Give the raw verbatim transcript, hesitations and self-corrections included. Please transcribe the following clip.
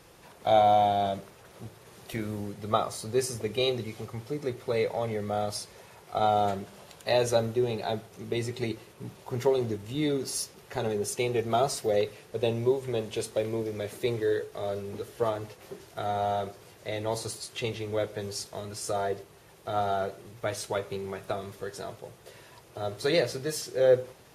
uh, to the mouse. So this is the game that you can completely play on your mouse. Um, as I'm doing, I'm basically controlling the views kind of in the standard mouse way, but then movement just by moving my finger on the front, uh, and also changing weapons on the side uh, by swiping my thumb, for example. Um, so yeah, so this uh,